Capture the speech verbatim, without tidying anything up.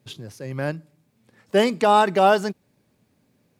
Amen. Thank God, God isn't